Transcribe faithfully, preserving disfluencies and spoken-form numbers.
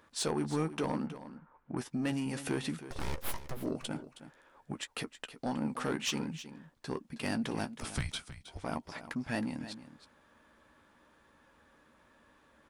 So we worked on with many a furtive plot of water, which kept on encroaching till it began to lap the feet of our black companions.